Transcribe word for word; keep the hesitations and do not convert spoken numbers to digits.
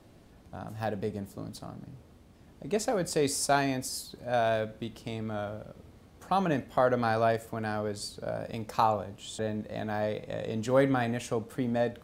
um, had a big influence on me. I guess I would say science uh, became a prominent part of my life when I was uh, in college, and, and I enjoyed my initial pre-med